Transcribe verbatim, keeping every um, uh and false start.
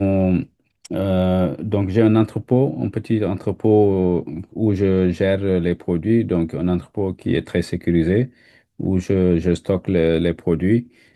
On- euh, donc, j'ai un entrepôt, un petit entrepôt où je gère les produits. Donc, un entrepôt qui est très sécurisé, où je, je stocke les les produits.